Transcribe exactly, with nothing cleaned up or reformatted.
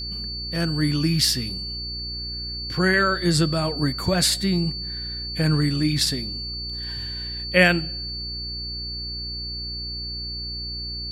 and releasing. Prayer is about requesting and releasing. And